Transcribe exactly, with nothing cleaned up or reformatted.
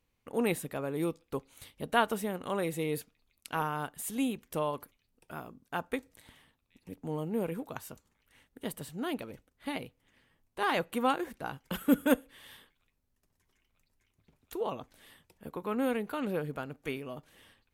unissakävelyjuttu. Ja tää tosiaan oli siis ää, Sleep Talk-appi. Nyt mulla on nyöri hukassa. Mitäs tässä näin kävi? Hei, tää ei oo kivaa yhtään. Tuolla. Koko nyörin kansi on hypännyt piiloon.